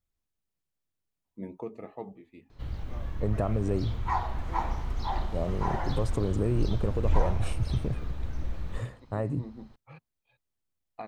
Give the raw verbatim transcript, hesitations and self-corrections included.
من كتر حبي فيها. انت عامل زيي، يعني الباستا بالنسبه لي ممكن اخدها حقن عادي.